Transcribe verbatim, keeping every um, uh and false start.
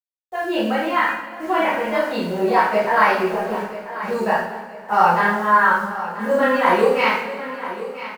เจ้าหญิงปะเนี่ยพี่พลอยอยากเป็นเจ้าหญิงหรืออยากเป็นอะไรหรืออยากเป็นอะไรดูแบบเอ่อนางงามคือมันมีหลายยุคไง